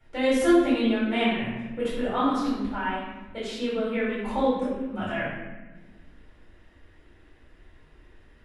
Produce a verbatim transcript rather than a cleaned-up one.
There is something in your manner which would almost imply that she will hear me coldly, mother.